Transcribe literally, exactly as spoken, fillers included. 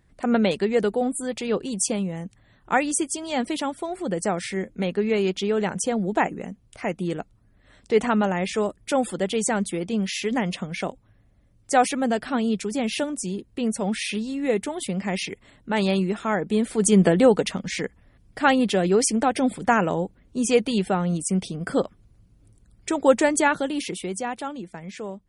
他们每个月的工资只有一千元，而一些经验非常丰富的教师每个月也只有两千五百元，太低了。对他们来说，政府的这项决定实难承受。教师们的抗议逐渐升级，并从十一月中旬开始蔓延于哈尔滨附近的六个城市。抗议者游行到政府大楼，一些地方已经停课。中国专家和历史学家张立凡说，